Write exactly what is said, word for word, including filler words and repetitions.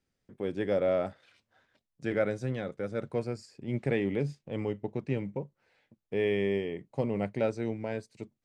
puede llegar a, llegar a enseñarte a hacer cosas increíbles en muy poco tiempo, eh, con una clase de un maestro